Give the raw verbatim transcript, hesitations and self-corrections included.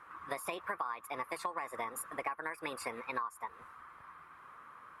The state provides an official residence, the Governor's Mansion in Austin.